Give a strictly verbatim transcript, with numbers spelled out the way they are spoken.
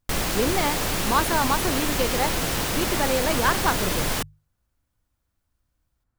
என்ன மாசா மாசம் லீவு கேக்குற? வீட்டு வேலையெல்லாம் யார் பாக்குறது?